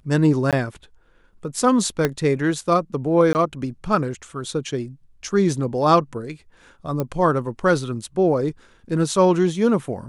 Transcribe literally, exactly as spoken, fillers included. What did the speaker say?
Many laughed, but some spectators thought the boy ought to be punished for such a treasonable outbreak on the part of a president's boy in a soldier's uniform.